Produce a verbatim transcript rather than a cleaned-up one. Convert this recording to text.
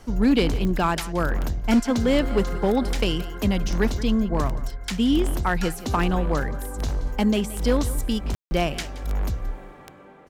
rooted in God's Word, and to live with bold faith in a drifting world. These are his final words, and they still speak today.